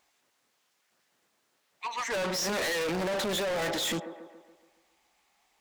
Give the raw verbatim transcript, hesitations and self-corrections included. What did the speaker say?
Olur ya, bizim e, Murat Hoca vardı çünkü.